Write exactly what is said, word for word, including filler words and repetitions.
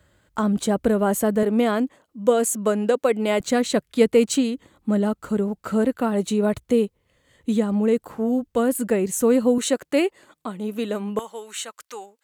आमच्या प्रवासादरम्यान बस बंद पडण्याच्या शक्यतेची मला खरोखर काळजी वाटते. यामुळे खूपच गैरसोय होऊ शकते आणि विलंब होऊ शकतो.